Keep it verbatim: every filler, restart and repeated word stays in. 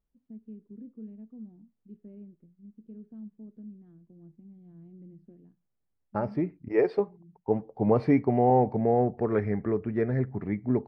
O sea, que el currículo era como diferente, ni siquiera usaban fotos ni nada, como hacen allá en Venezuela. Ah, Y sí, ¿y eso? sí, ¿Cómo, cómo así? ¿Cómo, cómo, por ejemplo, tú llenas el currículo?